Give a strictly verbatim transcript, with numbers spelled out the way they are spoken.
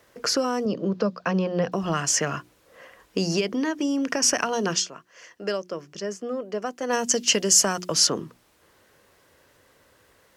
Sexuální útok ani neohlásila. Jedna výjimka se ale našla. Bylo to v březnu devatenáct set šedesát osm.